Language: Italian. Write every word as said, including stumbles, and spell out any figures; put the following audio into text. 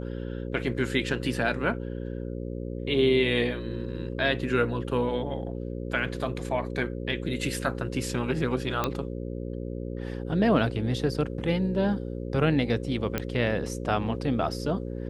perché in Pure Fiction ti serve. E eh, ti giuro è molto, veramente tanto forte, e quindi ci sta tantissimo che sia così in alto. A me è una che invece sorprende, però è negativo perché sta molto in basso,